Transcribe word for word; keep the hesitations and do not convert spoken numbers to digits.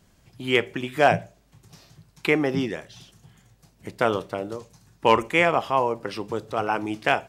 y explicar qué medidas está adoptando, por qué ha bajado el presupuesto a la mitad